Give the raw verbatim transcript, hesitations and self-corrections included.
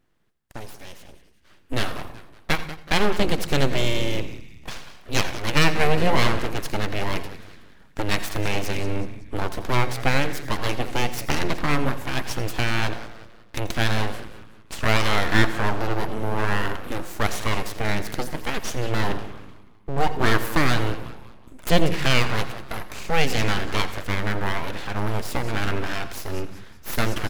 PlayStation. No. I, I don't think it's going to be... Yeah, like I agree with you. I don't think it's going to be like the next amazing multiplayer experience, but like if they expand upon what Factions had and kind of try to offer a little bit more, you know, frustrating experience, because the Factions mode, what were fun, didn't have like a crazy amount of depth, if I remember right. It had only a certain amount of maps and some